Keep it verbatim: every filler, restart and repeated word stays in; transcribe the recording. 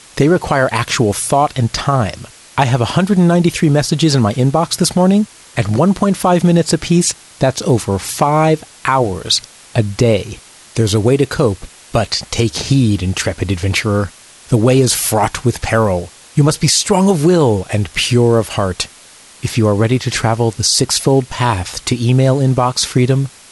They require actual thought and time. I have one hundred ninety-three messages in my inbox this morning. At one point five minutes apiece, that's over five hours a day. There's a way to cope, but take heed, intrepid adventurer. The way is fraught with peril. You must be strong of will and pure of heart. If you are ready to travel the sixfold path to email inbox freedom,